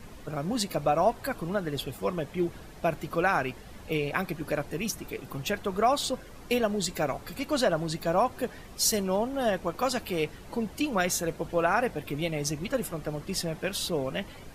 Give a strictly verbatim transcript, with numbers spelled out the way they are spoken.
La musica barocca, con una delle sue forme più particolari e anche più caratteristiche, il concerto grosso e la musica rock. Che cos'è la musica rock se non qualcosa che continua a essere popolare perché viene eseguita di fronte a moltissime persone